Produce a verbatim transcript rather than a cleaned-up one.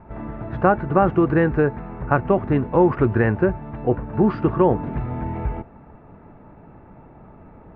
start dwars door Drenthe haar tocht in oostelijk Drenthe op woeste grond.